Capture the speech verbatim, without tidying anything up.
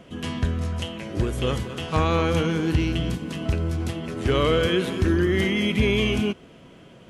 With a hearty, joyous greeting.